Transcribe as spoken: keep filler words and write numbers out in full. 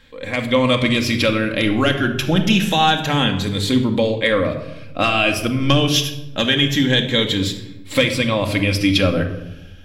have gone up against each other a record twenty-five times in the Super Bowl era. Uh, it's the most of any two head coaches facing off against each other.